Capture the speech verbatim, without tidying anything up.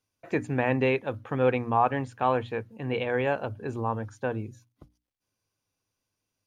its mandate of promoting modern scholarship in the area of Islamic studies.